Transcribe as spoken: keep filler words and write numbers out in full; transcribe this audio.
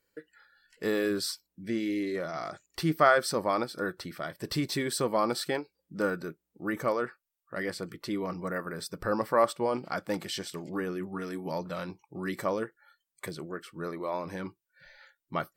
is the uh, T five Sylvanas, or T five, the T two Sylvanas skin, the, the recolor, or I guess that'd be T one, whatever it is. The Permafrost one, I think it's just a really, really well done recolor because it works really well on him. My